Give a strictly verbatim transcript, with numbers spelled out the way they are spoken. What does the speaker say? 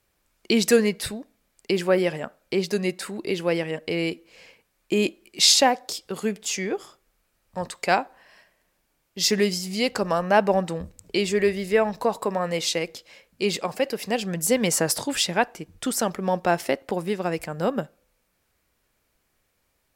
Et je donnais tout, et je voyais rien. Et je donnais tout, et je voyais rien. Et, et chaque rupture, en tout cas, je le vivais comme un abandon. Et je le vivais encore comme un échec. Et je, en fait, au final, je me disais, mais ça se trouve, Chéra, t'es tout simplement pas faite pour vivre avec un homme.